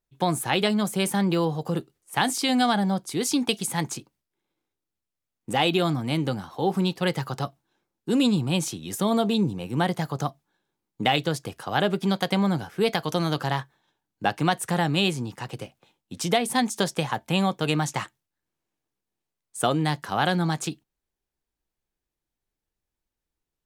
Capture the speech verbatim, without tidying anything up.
日本最大の生産量を誇る三州瓦の中心的産地。材料の粘土が豊富に取れたこと、海に面し輸送の便に恵まれたこと、大として瓦葺きの建物が増えたことなどから、幕末から明治にかけて一大産地として発展を遂げました。そんな瓦の町、